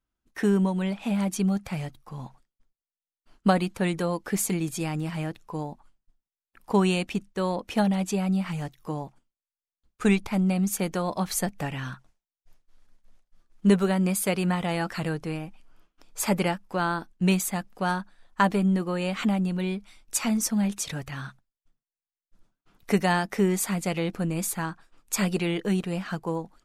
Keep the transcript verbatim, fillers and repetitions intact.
그 몸을 해하지 못하였고 머리털도 그슬리지 아니하였고 고의 빛도 변하지 아니하였고 불탄 냄새도 없었더라. 느부갓네살이 말하여 가로되 사드락과 메삭과 아벳느고의 하나님을 찬송할지로다. 그가 그 사자를 보내사 자기를 의뢰하고